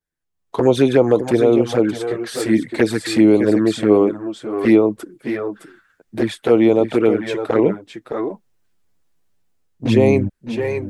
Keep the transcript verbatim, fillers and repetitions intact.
¿Cómo se llama tiranosaurios que, exhi- que se exhibe en el Museo Field de Historia Natural de Chicago? Jane.